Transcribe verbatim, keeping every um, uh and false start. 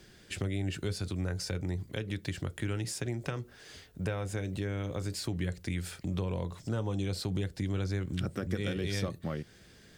és meg én is össze tudnánk szedni. Együtt is, meg külön is szerintem, de az egy, az egy szubjektív dolog. Nem annyira szubjektív, mert azért... Hát neked elég én, szakmai.